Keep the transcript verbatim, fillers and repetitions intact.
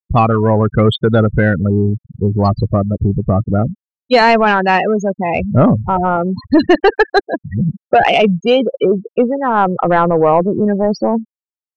Potter roller coaster that apparently was lots of fun that people talk about. Yeah, I went on that. It was okay. Oh. Um, but I, I did. Is, isn't um Around the World at Universal?